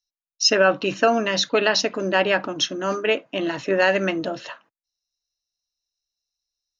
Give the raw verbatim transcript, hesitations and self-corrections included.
Se bautizó una escuela secundaria con su nombre en la ciudad de Mendoza.